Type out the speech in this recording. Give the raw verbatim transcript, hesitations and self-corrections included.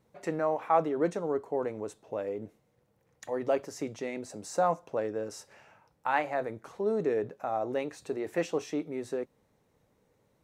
To know how the original recording was played, or you'd like to see James himself play this, I have included uh, links to the official sheet music